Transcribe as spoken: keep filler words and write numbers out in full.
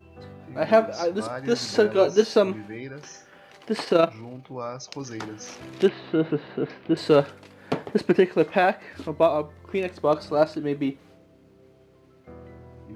I have uh, this this uh, got this um this uh junto às roseiras. This uh, this this uh this particular pack about a Kleenex box lasted maybe